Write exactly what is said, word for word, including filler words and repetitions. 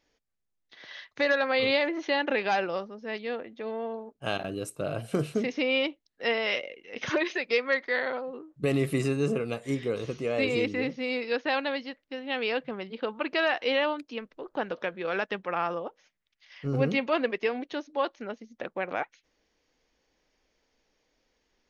Pero la mayoría de veces eran regalos, o sea, yo, yo, Ah, ya está. sí, sí, eh, ¿cómo dice Gamer Girl? Beneficios de ser una e-girl, eso te iba a Sí, decir sí, yo. sí, o sea, una vez yo tenía un amigo que me dijo, porque era, era un tiempo cuando cambió la temporada dos, hubo un Ujú. tiempo donde metieron muchos bots, no sé si te acuerdas.